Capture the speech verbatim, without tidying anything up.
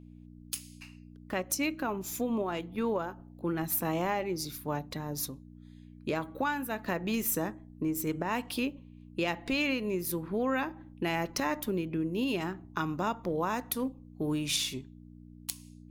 Katika mfumo wa jua kuna sayari zifuatazo. Ya kwanza kabisa ni Zebaki, ya pili ni Zuhura na ya tatu ni Dunia ambapo watu huishi.